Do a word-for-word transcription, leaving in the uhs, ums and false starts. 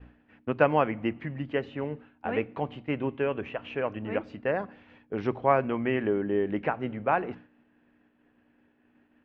notamment avec des publications, avec oui. quantité d'auteurs, de chercheurs, d'universitaires. Oui. Je crois nommer le, les, les carnets du bal.